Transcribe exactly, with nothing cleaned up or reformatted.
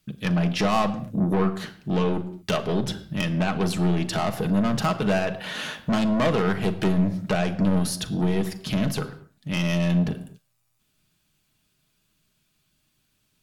and my job workload doubled, and that was really tough. And then on top of that, my mother had been diagnosed with cancer, and